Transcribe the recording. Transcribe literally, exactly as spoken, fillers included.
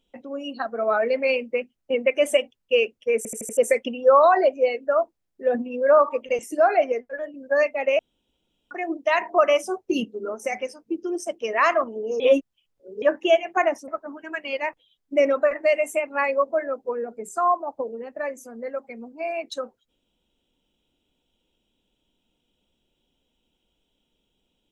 tu hija probablemente, gente que se, que, que se, que se crió leyendo los libros, que creció leyendo los libros de Caret, preguntar por esos títulos, o sea que esos títulos se quedaron en ellos. Ellos quieren para su, porque es una manera de no perder ese arraigo con lo, con lo que somos, con una tradición de lo que hemos hecho.